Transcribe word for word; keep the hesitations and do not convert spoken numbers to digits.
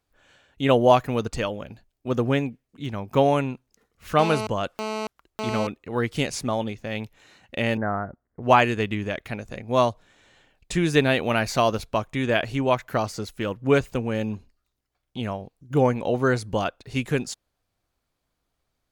you know, walking with a tailwind, with the wind, you know, going from his butt, you know, where he can't smell anything. And uh, why did they do that kind of thing? Well, Tuesday night when I saw this buck do that, he walked across this field with the wind, you know, going over his butt. He couldn't